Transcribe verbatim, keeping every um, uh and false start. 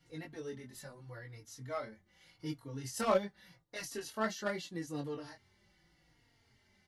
inability to tell him where he needs to go. Equally so, Esther's frustration is levelled at